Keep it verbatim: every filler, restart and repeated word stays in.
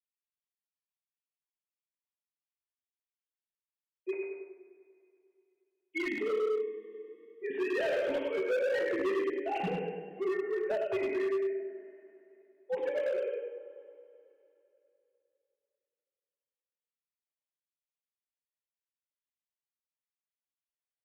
Isso já é uma coisa acreditada por coisa dele.